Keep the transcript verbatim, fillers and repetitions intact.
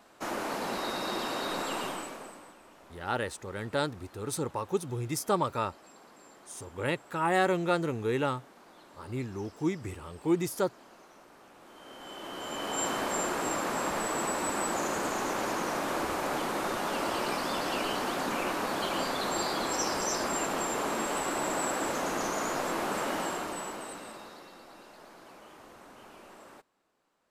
ह्या रॅस्टोरंटांत भितर सरपाकूच भंय दिसता म्हाका. सगळें काळ्या रंगान रंगयलां आनी लोकूय भिरांकूळ दिसतात.